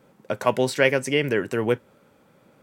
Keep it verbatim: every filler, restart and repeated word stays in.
a couple strikeouts a game. They're they're whip